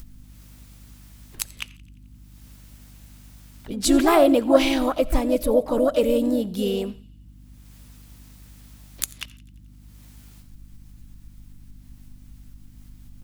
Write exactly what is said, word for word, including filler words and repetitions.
July niguo heho itanyitwo gukorwo iri nyingi.